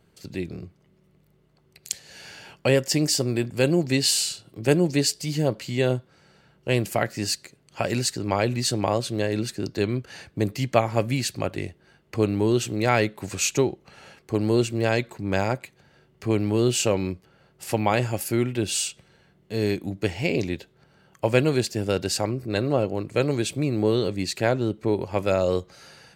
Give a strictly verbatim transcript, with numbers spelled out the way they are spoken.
delen. Og jeg tænkte sådan lidt, hvad nu hvis, hvad nu hvis de her piger rent faktisk har elsket mig lige så meget, som jeg elskede dem, men de bare har vist mig det på en måde, som jeg ikke kunne forstå, på en måde, som jeg ikke kunne mærke, på en måde, som for mig har føltes øh, ubehageligt. Og hvad nu hvis det har været det samme den anden vej rundt? Hvad nu hvis min måde at vise kærlighed på har været